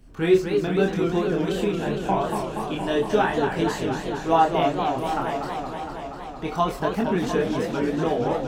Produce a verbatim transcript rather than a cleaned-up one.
Please remember to put the machine and parts in a dry location rather than outside, because the temperature is very low